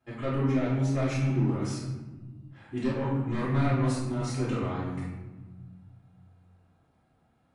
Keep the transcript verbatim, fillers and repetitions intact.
nekladou žádný zvláštní důraz. Jde o normálnost následování.